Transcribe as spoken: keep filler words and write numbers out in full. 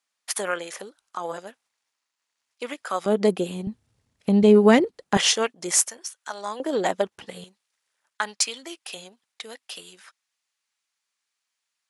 After a little, however, he recovered again, and they went a short distance along a level plain until they came to a cave.